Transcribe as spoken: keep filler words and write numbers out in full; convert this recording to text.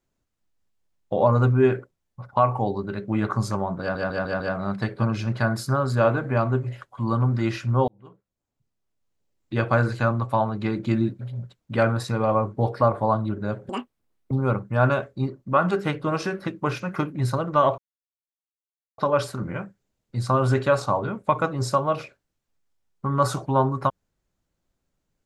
O arada bir fark oldu direkt bu yakın zamanda yani yani yani, yani, yani teknolojinin kendisinden ziyade bir anda bir kullanım değişimi oldu. Yapay zekanın da falan da gel, gel- gelmesiyle beraber botlar falan girdi hep. Bilmiyorum. Yani in- bence teknoloji tek başına kötü insanları daha aptallaştırmıyor. İnsanlara zeka sağlıyor. Fakat insanlar bunu nasıl kullandığı tam